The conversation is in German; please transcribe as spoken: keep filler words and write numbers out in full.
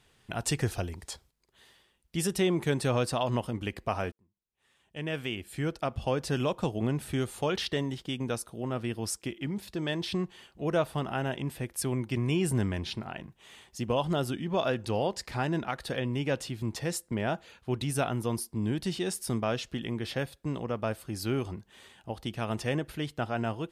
Artikel verlinkt. Diese Themen könnt ihr heute auch noch im Blick behalten. N R W führt ab heute Lockerungen für vollständig gegen das Coronavirus geimpfte Menschen oder von einer Infektion genesene Menschen ein. Sie brauchen also überall dort keinen aktuellen negativen Test mehr, wo dieser ansonsten nötig ist, zum Beispiel in Geschäften oder bei Friseuren. Auch die Quarantänepflicht nach einer Rückkehr